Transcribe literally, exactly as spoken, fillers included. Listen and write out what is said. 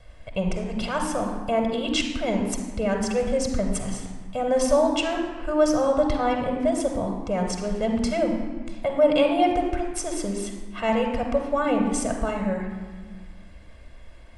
into the castle, and each prince danced with his princess. And the soldier, who was all the time invisible, danced with them too. And when any of the princesses had a cup of wine set by her,